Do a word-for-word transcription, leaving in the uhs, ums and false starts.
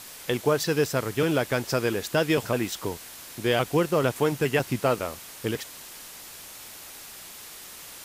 el cual se desarrolló en la cancha del Estadio Jalisco. De acuerdo a la fuente ya citada, el ex